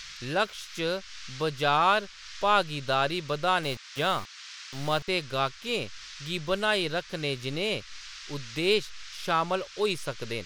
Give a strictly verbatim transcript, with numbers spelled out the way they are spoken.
लक्श च बजार भागीदारी बधाने जां मते गाह्‌कें गी बनाई रखने जनेह् उद्देश शामल होई सकदे न।